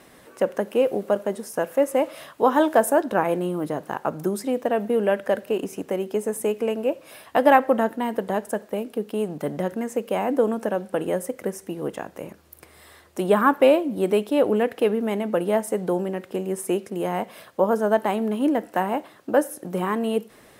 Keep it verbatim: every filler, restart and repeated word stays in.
जब तक कि ऊपर का जो सरफेस है वो हल्का सा ड्राई नहीं हो जाता। अब दूसरी तरफ भी उलट करके इसी तरीके से सेक लेंगे। अगर आपको ढकना है तो ढक सकते हैं, क्योंकि ढकने से क्या है दोनों तरफ बढ़िया से क्रिस्पी हो जाते हैं। तो यहाँ पे ये देखिए उलट के भी मैंने बढ़िया से दो मिनट के लिए सेक लिया है। बहुत ज़्यादा टाइम नहीं लगता है, बस ध्यान ये